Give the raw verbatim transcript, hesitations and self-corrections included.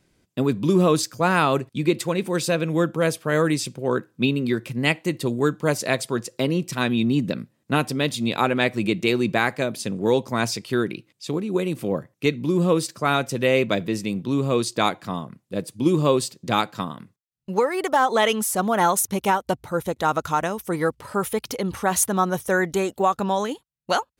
And with Bluehost Cloud, you get twenty-four seven WordPress priority support, meaning you're connected to WordPress experts anytime you need them. Not to mention, you automatically get daily backups and world-class security. So what are you waiting for? Get Bluehost Cloud today by visiting bluehost dot com. That's bluehost dot com. Worried about letting someone else pick out the perfect avocado for your perfect impress-them-on-the-third-date guacamole? Well,